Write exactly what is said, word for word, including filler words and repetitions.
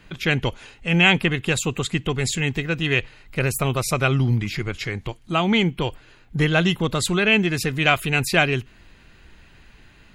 per cento e neanche per chi ha sottoscritto pensioni integrative che restano tassate all'undici per cento. L'aumento dell'aliquota sulle rendite servirà a finanziare il